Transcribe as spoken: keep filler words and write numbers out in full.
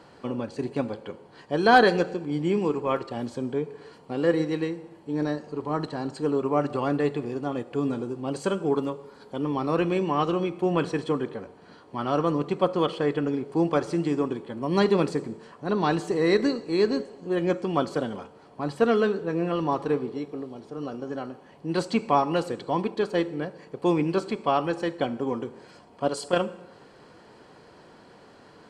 മത്സരിക്കാൻ പറ്റും. എല്ലാ രംഗത്തും ഇനിയും ഒരുപാട് ചാൻസ് ഉണ്ട്. നല്ല രീതിയിൽ ഇങ്ങനെ ഒരുപാട് ചാൻസുകൾ ഒരുപാട് ജോയിൻ്റ് ആയിട്ട് വരുന്നതാണ് ഏറ്റവും നല്ലത്. മത്സരം കൂടുന്നു. കാരണം മനോരമയും മാതൃഭൂമി ഇപ്പവും മത്സരിച്ചുകൊണ്ടിരിക്കുകയാണ്. മനോരമ നൂറ്റിപ്പത്ത് വർഷമായിട്ടുണ്ടെങ്കിൽ ഇപ്പവും പരസ്യം ചെയ്തുകൊണ്ടിരിക്കുകയാണ്, നന്നായിട്ട് മത്സരിക്കുന്നു. അങ്ങനെ മത്സ ഏത് ഏത് രംഗത്തും മത്സരങ്ങളാണ്. മത്സരമുള്ള രംഗങ്ങൾ മാത്രമേ വിജയിക്കുള്ളൂ. മത്സരം നല്ലതിനാണ്. ഇൻഡസ്ട്രി പാർട്ട്നേഴ്സായിട്ട് കോമ്പറ്റീറ്റേഴ്സായിട്ട് എപ്പോഴും ഇൻഡസ്ട്രി പാർട്ട്നേഴ്സായിട്ട് കണ്ടുകൊണ്ട് പരസ്പരം